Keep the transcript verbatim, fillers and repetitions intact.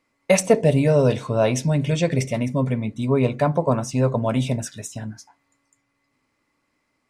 Este período del judaísmo incluye cristianismo primitivo y el campo conocido como orígenes cristianos.